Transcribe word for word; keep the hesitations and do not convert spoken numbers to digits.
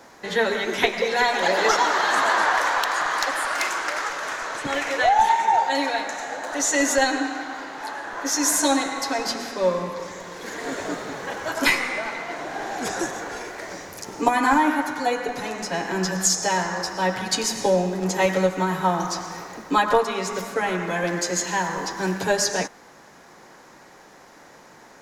Brilliant Katie language. It's, it's not a good idea. Anyway, this is um, this is Sonnet twenty-four. Mine eye hath played the painter and hath stared thy beauty's form in table of my heart. My body is the frame wherein 'tis held, and perspect